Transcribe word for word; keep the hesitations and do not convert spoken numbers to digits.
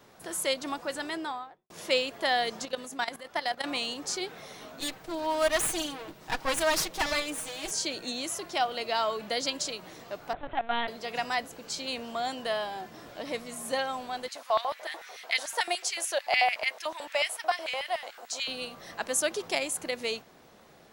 ser de uma coisa menor, feita, digamos, mais detalhadamente, e por, assim, a coisa eu acho que ela existe, e isso que é o legal da gente passar trabalho, diagramar, discutir, manda revisão, manda de volta, é justamente isso, é, é tu romper essa barreira de a pessoa que quer escrever